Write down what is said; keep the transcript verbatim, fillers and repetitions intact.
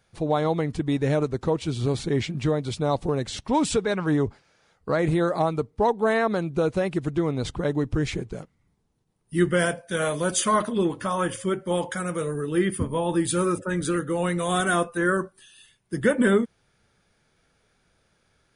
for Wyoming to be the head of the Coaches Association, joins us now for an exclusive interview right here on the program. And uh, thank you for doing this, Craig. We appreciate that. You bet. Uh, let's talk a little college football, kind of a relief of all these other things that are going on out there. The good news,